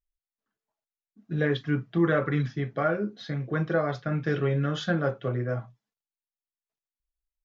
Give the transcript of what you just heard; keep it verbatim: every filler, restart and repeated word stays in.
La estructura principal se encuentra bastante ruinosa en la actualidad.